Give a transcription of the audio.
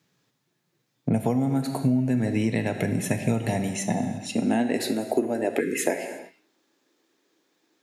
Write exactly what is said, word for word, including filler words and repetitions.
La forma más común de medir el aprendizaje organizacional es una curva de aprendizaje.